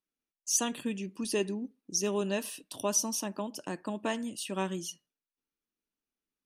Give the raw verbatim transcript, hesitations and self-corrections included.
cinq rue du Pousadou, zéro neuf, trois cent cinquante à Campagne-sur-Arize